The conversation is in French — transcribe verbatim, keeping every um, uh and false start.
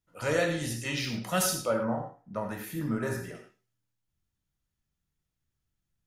réalise et joue principalement dans des films lesbiens.